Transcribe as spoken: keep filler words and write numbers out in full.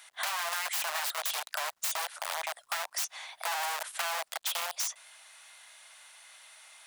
How on earth she was when she had gone safely under the oaks and along the fur of the chase.